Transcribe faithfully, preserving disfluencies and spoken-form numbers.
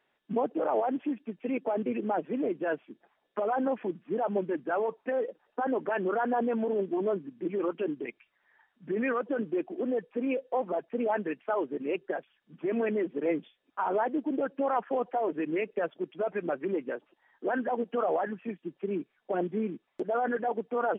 motora one fifty-three kwandiri mavillagers pavanofudzira mombe dzavo panoganhurana nemurungu unonzi Billy Rottenberg. Billy Rottenberg une three over three hundred thousand hectares dzemwenezi range. Havadi kundotora four thousand hectares kuti vape mavillagers, vanoda kutora one fifty-three kwandiri. Kuda vanoda kutora